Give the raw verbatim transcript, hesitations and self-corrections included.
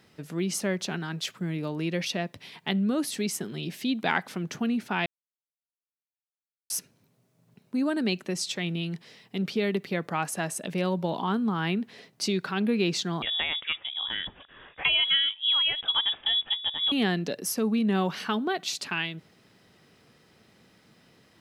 of research on entrepreneurial leadership, and most recently, feedback from twenty-five. We want to make this training and peer-to-peer process available online to congregational and so we know how much time